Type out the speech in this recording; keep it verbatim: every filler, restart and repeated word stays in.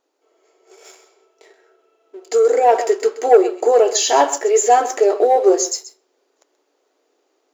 дурак ты тупой город шацк рязанская область